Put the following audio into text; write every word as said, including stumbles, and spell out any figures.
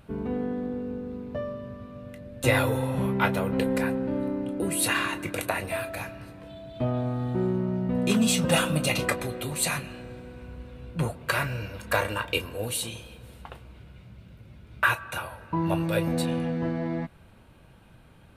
Jauh atau dekat, usah dipertanyakan. Ini sudah menjadi keputusan, bukan karena emosi atau membenci.